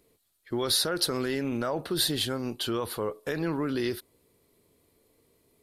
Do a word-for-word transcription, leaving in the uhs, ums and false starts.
He was certainly in no position to offer any relief.